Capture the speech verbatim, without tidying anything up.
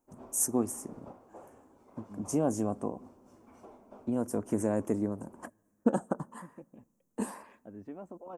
すごいっすよね。じわじわと命を削られてるようなあで自分はそこま